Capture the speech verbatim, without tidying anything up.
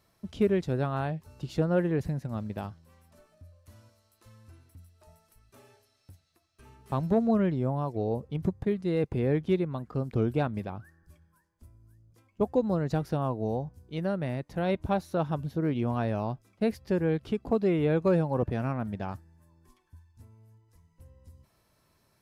키를 저장할 딕셔너리를 생성합니다. 반복문을 이용하고 인풋 필드에 배열 길이만큼 돌게 합니다. 조건문을 작성하고 이넘의 트라이파스 함수를 이용하여 텍스트를 키코드의 열거형으로 변환합니다.